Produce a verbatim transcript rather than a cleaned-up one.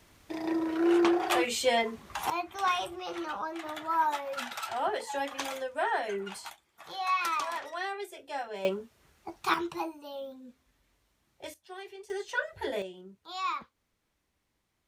Ocean. It's driving on the road. Oh, it's driving on the road? Yeah. Right, where is it going? The trampoline. It's driving to the trampoline? Yeah.